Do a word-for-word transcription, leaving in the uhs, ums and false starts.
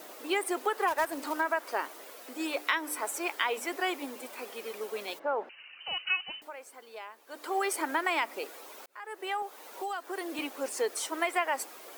बियो जोबोद रागा जोंथावना बाथ्रा दि आं सासे आइजो ड्राइभिं दिथागिरि लुबैनायखौ फरायसालिया गोथौवै सानना नायाखै आरो बेयाव हौवा फोरोंगिरिफोरसो थिसननाय जागासिनो।